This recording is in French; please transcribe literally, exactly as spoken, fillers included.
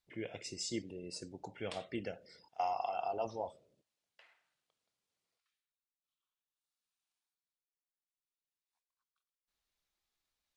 plus accessible et c'est beaucoup plus rapide à, à, à l'avoir.